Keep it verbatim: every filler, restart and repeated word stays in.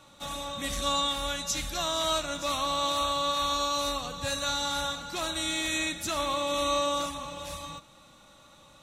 میخوای چی کار با دلم کنی تو؟